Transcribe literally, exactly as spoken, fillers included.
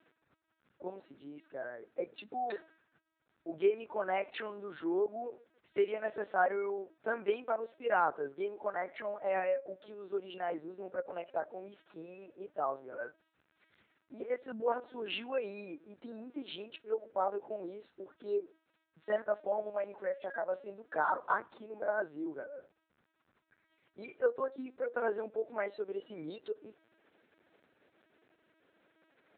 como se diz, cara, é tipo, o Game Connection do jogo seria necessário também para os piratas. Game Connection é o que os originais usam para conectar com o Steam e tal, galera. E esse borra surgiu aí, e tem muita gente preocupada com isso, porque, de certa forma, o Minecraft acaba sendo caro aqui no Brasil, galera. E eu tô aqui para trazer um pouco mais sobre esse mito.